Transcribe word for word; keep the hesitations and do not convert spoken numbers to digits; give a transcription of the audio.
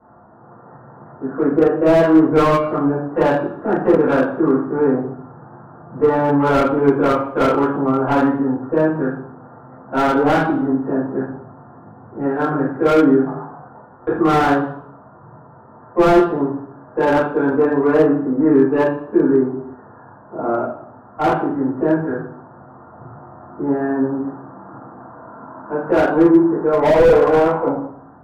If we get bad results from this test, it's going to take about two or three. Then what I'll do is I'll start working on the hydrogen sensor, uh, the oxygen sensor, and I'm going to show you with my splicing setup that I'm getting ready to use. That's to the uh, oxygen sensor, and I've got ready to go all the way around from